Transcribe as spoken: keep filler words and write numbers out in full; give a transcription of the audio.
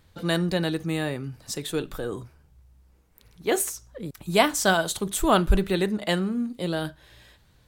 Den anden, den er lidt mere øh, seksuelt præget. Yes. Ja, så strukturen på det bliver lidt en anden, eller